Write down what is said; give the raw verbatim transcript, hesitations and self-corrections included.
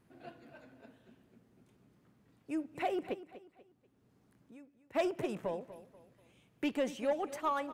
You pay people. You pay people because your time